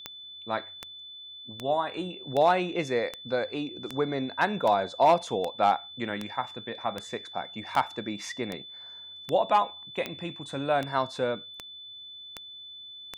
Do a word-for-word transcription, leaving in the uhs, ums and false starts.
Like, why why is it that, that women and guys are taught that, you know, you have to be, have a six-pack, you have to be skinny? What about getting people to learn how to